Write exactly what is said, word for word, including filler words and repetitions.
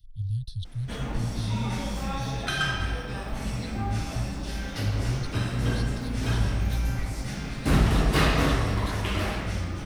The light has gradually